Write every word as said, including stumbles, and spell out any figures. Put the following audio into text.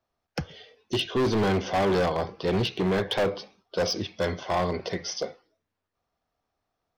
Ich grüße meinen Fahrlehrer, der nicht gemerkt hat, dass ich beim Fahren texte.